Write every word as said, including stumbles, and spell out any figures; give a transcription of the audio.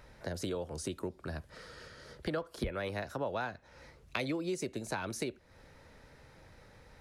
นะครับ ซี อี โอ ของ C Group นะครับพี่นกเขียนไว้ฮะเขาบอกว่าอายุ ยี่สิบถึงสามสิบ